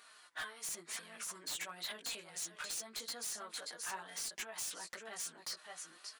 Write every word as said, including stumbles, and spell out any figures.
Hyacinthia once dried her tears and presented herself at the palace dressed like a peasant.